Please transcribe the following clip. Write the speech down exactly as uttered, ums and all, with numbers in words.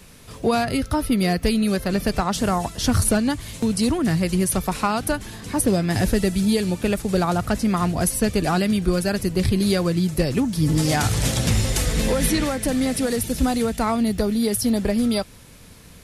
وإيقاف مئتين وثلاثة عشر شخصا يديرون هذه الصفحات حسب ما أفاد به المكلف بالعلاقات مع مؤسسات الإعلام بوزارة الداخلية وليد لوجيني. وزير التنمية والاستثمار والتعاون الدولي ياسين إبراهيم